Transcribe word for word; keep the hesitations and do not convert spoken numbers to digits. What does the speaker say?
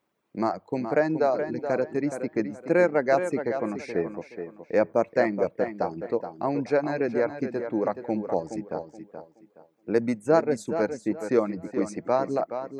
ma comprenda le caratteristiche di tre ragazzi che conoscevo e appartenga pertanto a un genere di architettura composita. Le bizzarre superstizioni di cui si parla